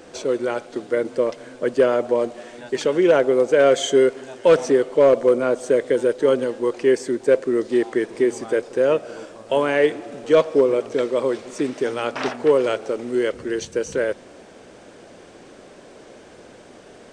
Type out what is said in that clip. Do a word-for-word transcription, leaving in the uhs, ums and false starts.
És ahogy láttuk bent a, a gyárban, és a világon az első acél-karbonát szerkezetű anyagból készült repülőgépét készített el, amely gyakorlatilag, ahogy szintén láttuk, korlátlan műrepülést tesz lehet.